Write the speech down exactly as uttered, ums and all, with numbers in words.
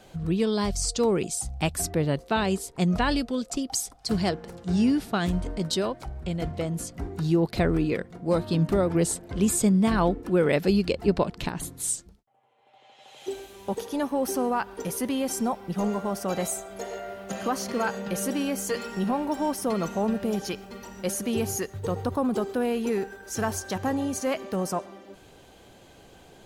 real-life stories, expert advice, and valuable tips to help you find a job and advance your career. Work in Progress. Listen now wherever you get your podcasts. お聞きの放送は エスビーエス の日本語放送です。詳しくは エスビーエス 日本語放送のホームページ エスビーエスドットコムドットエーユー スラスジャパニーズへどうぞ。